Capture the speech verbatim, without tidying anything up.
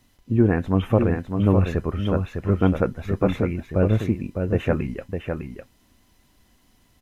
Llorenç Masferrer no va ser processat, però cansat de ser perseguit va decidir deixar l'illa.